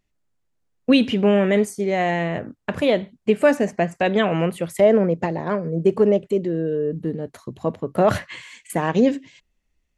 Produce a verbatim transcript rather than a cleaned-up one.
Oui, puis bon, même si euh, après, il y a des fois, ça se passe pas bien, on monte sur scène, on n'est pas là, on est déconnecté de, de notre propre corps, ça arrive.